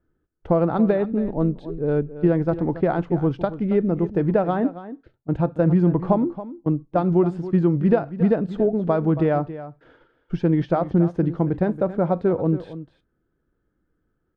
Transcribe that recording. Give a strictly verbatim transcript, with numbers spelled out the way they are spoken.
teuren Anwälten und äh, die dann gesagt haben, okay, Einspruch wurde stattgegeben, dann durfte er wieder rein und hat sein Visum bekommen und dann wurde das Visum wieder, wieder entzogen, weil wohl der zuständige Staatsminister die Kompetenz dafür hatte und